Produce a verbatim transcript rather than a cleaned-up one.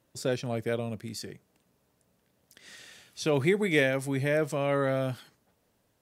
session like that on a P C. So here we have, we have our uh,